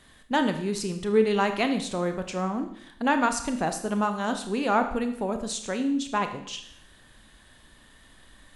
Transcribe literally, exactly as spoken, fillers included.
None of you seem to really like any story but your own, and I must confess that among us we are putting forth a strange baggage.